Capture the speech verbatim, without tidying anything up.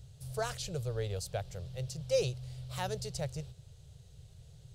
fraction of the radio spectrum, and to date haven't detected